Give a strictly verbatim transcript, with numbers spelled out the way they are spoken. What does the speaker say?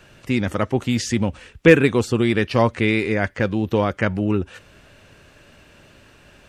fra pochissimo per ricostruire ciò che è accaduto a Kabul.